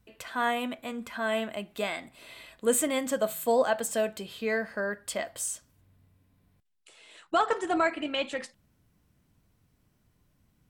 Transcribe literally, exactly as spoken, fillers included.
time and time again. Listen into the full episode to hear her tips. Welcome to the Marketing Matrix.